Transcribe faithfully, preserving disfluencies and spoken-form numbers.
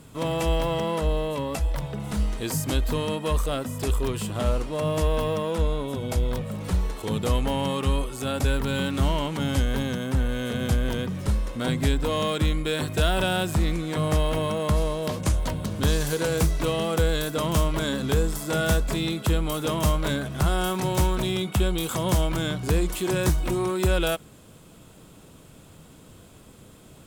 بار، اسم تو با خط خوش هر بار. خدا ما رو زده به نامت، مگه داریم بهتر از این یار؟ مهرت داره ادامه، لذتی که مدامه، همونی که میخوامه، ذکرت روی لب